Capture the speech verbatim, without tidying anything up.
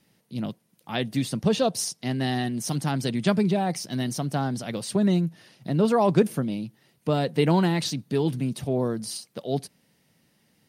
you know, I do some push-ups, and then sometimes I do jumping jacks, and then sometimes I go swimming, and those are all good for me, but they don't actually build me towards the ultimate.